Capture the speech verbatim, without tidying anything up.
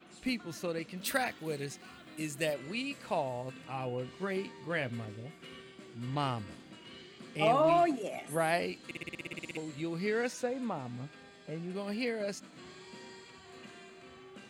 people so they can track with us is that we called our great grandmother Mama. And oh, we, yes. Right? You'll hear us say Mama, and you're going to hear us